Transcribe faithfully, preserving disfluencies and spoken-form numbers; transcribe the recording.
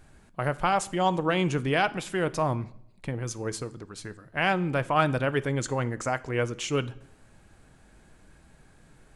I have passed beyond the range of the atmosphere, Tom, came his voice over the receiver, and I find that everything is going exactly as it should.